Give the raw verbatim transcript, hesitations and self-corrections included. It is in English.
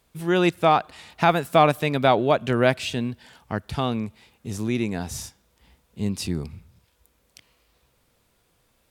really thought, haven't thought a thing about what direction our tongue is leading us into.